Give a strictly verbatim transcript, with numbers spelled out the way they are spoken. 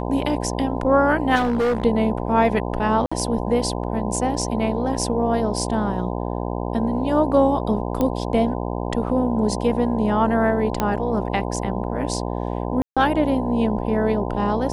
The ex-emperor now lived in a private palace with this princess in a less royal style, and the Nyogo of Kokiden, to whom was given the honorary title of ex-empress, resided in the imperial palace